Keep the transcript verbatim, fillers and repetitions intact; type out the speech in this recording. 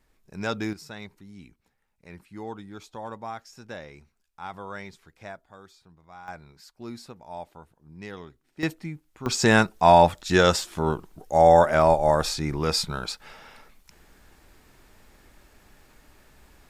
and they'll do the same for you. And if you order your starter box today, I've arranged for Cat Purse to provide an exclusive offer of nearly fifty percent off just for R L R C listeners.